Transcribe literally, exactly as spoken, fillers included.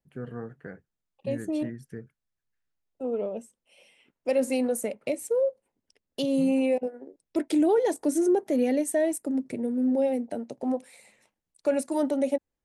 Qué horror, Kat. Ni de Sí, chiste. duros. Pero sí, no sé, eso. Y eh, porque luego las cosas materiales, ¿sabes? Como que no me mueven tanto. Como conozco un montón de gente